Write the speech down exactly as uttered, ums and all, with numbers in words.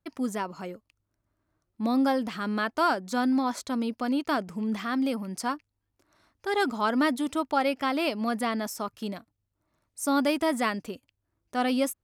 पूजा भयो। मङ्गलधाममा त जन्माष्टमी पनि ता धुमधामले हुन्छ, तर घरमा जुठो परेकाले म जान सकिनँ। सधैँ ता जान्थेँ, तर यस